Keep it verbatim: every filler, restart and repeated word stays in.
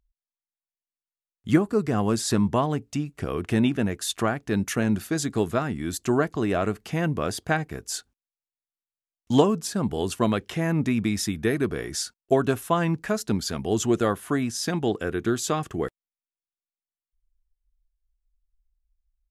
Yokogawa's symbolic decode can even extract and trend physical values directly out of CAN bus packets. Load symbols from a CAN D B C database or define custom symbols with our free symbol editor software.